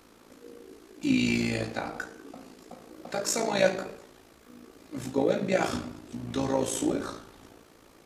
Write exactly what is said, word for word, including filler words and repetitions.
I tak, tak samo jak w gołębiach dorosłych